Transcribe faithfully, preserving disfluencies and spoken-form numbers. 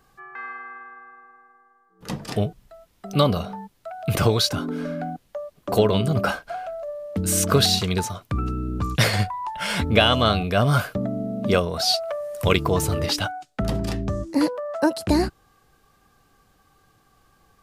お、なんだ、どうした、転んだのか。少ししみるぞ。我慢我慢。よーし、お利口さんでした。あ、起きた？